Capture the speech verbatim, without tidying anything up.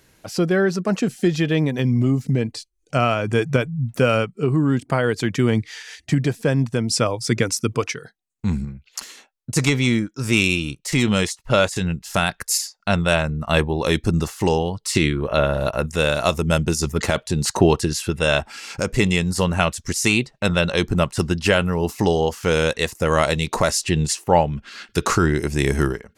So there is a bunch of fidgeting and, and movement uh, that, that the Uhuru's pirates are doing to defend themselves against the Butcher. Mm-hmm. To give you the two most pertinent facts, and then I will open the floor to uh, the other members of the captain's quarters for their opinions on how to proceed, and then open up to the general floor for if there are any questions from the crew of the Uhuru.